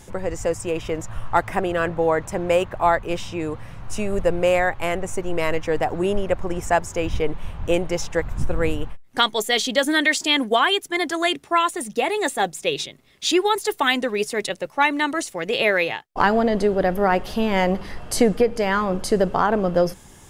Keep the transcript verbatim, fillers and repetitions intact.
Neighborhood associations are coming on board to make our issue to the mayor and the city manager that we need a police substation in District three. Kumpel says she doesn't understand why it's been a delayed process getting a substation. She wants to find the research of the crime numbers for the area. I want to do whatever I can to get down to the bottom of those.